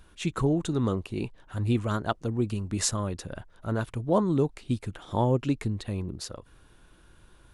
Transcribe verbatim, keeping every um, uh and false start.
She called to the monkey, and he ran up the rigging beside her, and after one look he could hardly contain himself.